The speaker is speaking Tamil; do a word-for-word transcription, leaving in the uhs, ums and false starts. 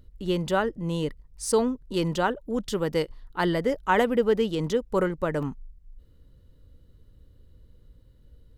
என்றால் நீர், சொங் என்றால் ஊற்றுவது அல்லது அளவிடுவது என்று பொருள்படும்.